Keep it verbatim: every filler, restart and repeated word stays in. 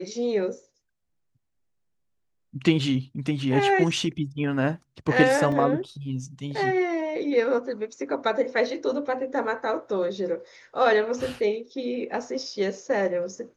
Beijinhos. Entendi, entendi. É tipo um É, chipzinho, né? Porque eles são aham. maluquinhos, entendi. É, e o outro psicopata, ele faz de tudo pra tentar matar o Tanjiro. Olha, você tem que assistir, é sério. Você